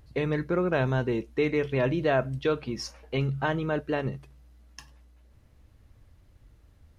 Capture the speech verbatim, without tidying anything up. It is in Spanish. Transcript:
en el programa de telerrealidad Jockeys en Animal Planet.